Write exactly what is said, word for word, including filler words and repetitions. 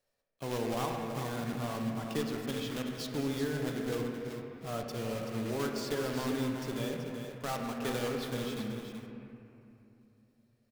a little while, and um, my kids are finishing up the school year. I had to go uh, to the award ceremony today. Proud of my kiddos finishing